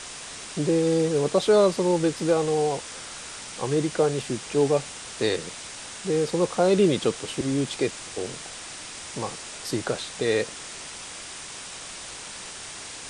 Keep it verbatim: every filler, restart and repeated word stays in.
で、私はその別であの、アメリカに出張があって、で、その帰りにちょっと周遊チケットを、まあ、追加して、